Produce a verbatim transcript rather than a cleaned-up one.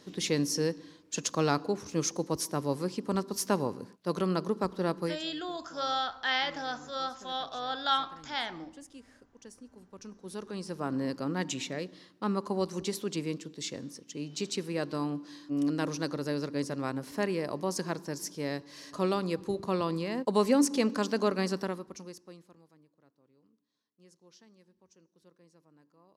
tysięcy przedszkolaków, uczniów szkół podstawowych i ponadpodstawowych. To ogromna grupa, która pojedzie... Wszystkich uczestników wypoczynku zorganizowanego na dzisiaj mamy około dwadzieścia dziewięć tysięcy, czyli dzieci wyjadą na różnego rodzaju zorganizowane ferie, obozy harcerskie, kolonie, półkolonie. Obowiązkiem każdego organizatora wypoczynku jest poinformowanie kuratorium, niezgłoszenie wypoczynku zorganizowanego